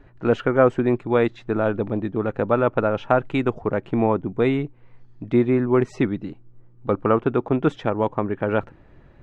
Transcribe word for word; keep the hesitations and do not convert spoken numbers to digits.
د لښکرګاه اوسېدونکي وایي چې د لارې د بندېدو له کبله په دغه ښار کې د خوراکي موادو بیې ډېرې لوړې سوي دي. بل پلو ته د کندوز چارواکو امریکا غږ ته